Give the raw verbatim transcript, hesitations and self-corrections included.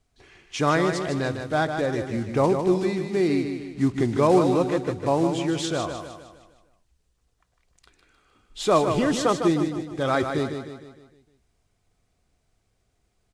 Giants, and the fact that if you don't believe me, you can go and look at the bones yourself. So here's something that I think